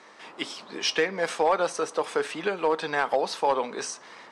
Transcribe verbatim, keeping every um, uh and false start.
Ich stelle mir vor, dass das doch für viele Leute eine Herausforderung ist,